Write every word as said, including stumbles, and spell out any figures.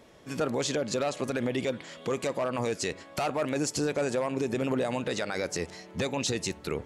তার বসিরহাট জেলা হাসপাতালে মেডিকেল পরীক্ষা করানো হয়েছে। তারপর ম্যাজিস্ট্রেটের কাছে জবানবন্দি দেবেন বলে এমনটাই জানা গেছে। দেখুন সেই চিত্র।